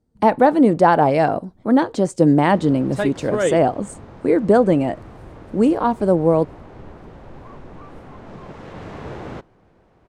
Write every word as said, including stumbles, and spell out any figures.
At Revenue dot io, we're not just imagining the Take future three. of sales. We're building it. We offer the world